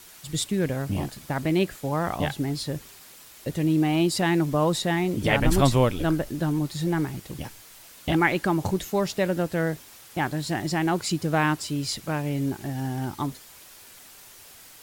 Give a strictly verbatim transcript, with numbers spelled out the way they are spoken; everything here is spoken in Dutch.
als bestuurder. Ja. Want daar ben ik voor. Als ja. mensen het er niet mee eens zijn of boos zijn. Jij ja, bent dan verantwoordelijk. Moet, dan, dan moeten ze naar mij toe. Ja. Ja. Ja, maar ik kan me goed voorstellen dat er... Ja, er zijn, zijn ook situaties waarin uh,